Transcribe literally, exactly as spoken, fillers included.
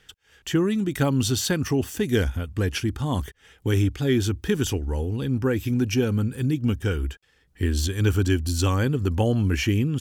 Turing becomes a central figure at Bletchley Park, where he plays a pivotal role in breaking the German Enigma code. His innovative design of the bombe machine